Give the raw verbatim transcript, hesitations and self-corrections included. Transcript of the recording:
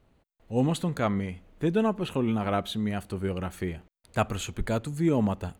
Όμως τον Καμί δεν τον απασχολεί να γράψει μια αυτοβιογραφία. Τα προσωπικά του βιώματα